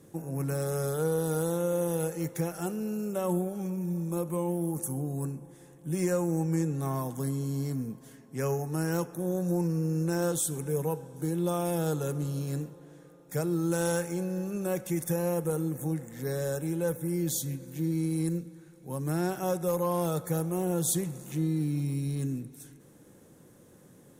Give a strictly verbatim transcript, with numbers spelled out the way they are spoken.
أولئك أنهم مبعوثون ليوم عظيم يوم يقوم الناس لرب العالمين كلا إن كتاب الفجار لفي سجين وما أدراك ما سجين